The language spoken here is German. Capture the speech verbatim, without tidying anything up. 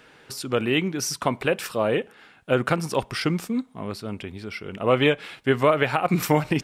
zu überlegen. Das ist komplett frei. Du kannst uns auch beschimpfen, aber das wäre natürlich nicht so schön. Aber wir, wir, wir haben vor, nicht